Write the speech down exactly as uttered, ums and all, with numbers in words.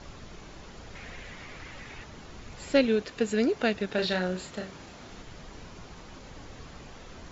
салют позвони папе пожалуйста